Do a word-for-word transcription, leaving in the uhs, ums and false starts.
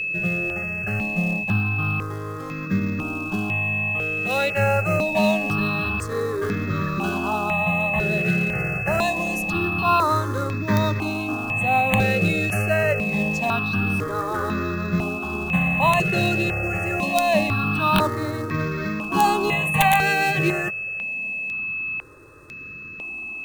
I never wanted to cry. I was too fond of walking, so when you said you'd touch the sky, I thought it was your way of talking. Then you said you'd